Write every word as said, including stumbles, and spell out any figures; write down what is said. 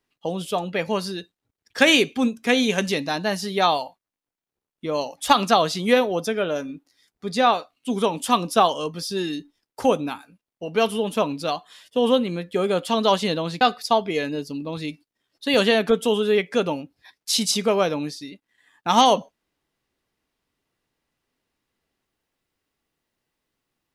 红石装备，或者是可以不可以很简单，但是要有创造性，因为我这个人比较注重创造而不是困难，我不要注重创造，所以我说你们有一个创造性的东西，要抄别人的什么东西，所以有些人可以做出这些各种奇奇怪怪的东西，然后